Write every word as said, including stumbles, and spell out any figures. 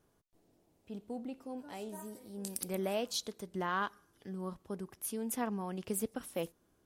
Pil publicum eisi in deletg da tedlar lur producziuns harmonicas e perfettas.